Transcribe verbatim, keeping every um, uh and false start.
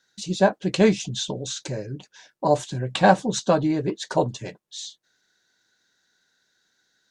its application source code after a careful study of its contents.